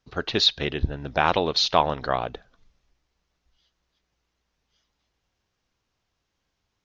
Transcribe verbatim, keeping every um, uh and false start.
participated in the Battle of Stalingrad.